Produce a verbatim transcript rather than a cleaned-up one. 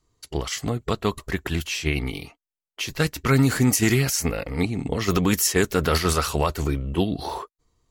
Сплошной поток приключений. Читать про них интересно, и, может быть, это даже захватывает дух.